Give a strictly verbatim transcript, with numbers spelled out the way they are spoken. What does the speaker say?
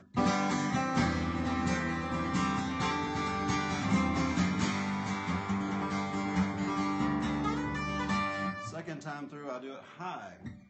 Second time through, I'll do it high.